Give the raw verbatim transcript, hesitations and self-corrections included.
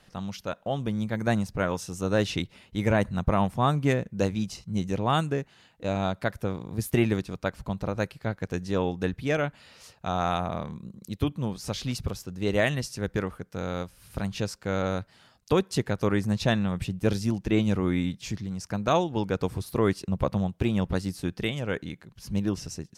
потому что он бы никогда не справился с задачей играть на правом фланге, давить Нидерланды, как-то выстреливать вот так в контратаке, как это делал Дель Пьеро. И тут, ну, сошлись просто две реальности. Во-первых, это Франческо Тотти, который изначально вообще дерзил тренеру и чуть ли не скандал был готов устроить, но потом он принял позицию тренера и смирился с,